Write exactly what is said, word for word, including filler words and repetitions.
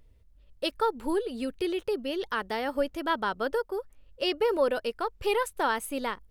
ଏକ ଭୁଲ୍ utility bill ଆଦାୟ ହୋଇଥିବା ବାବଦକୁ ଏବେ ମୋର ଏକ ଫେରସ୍ତ ଆସିଲା।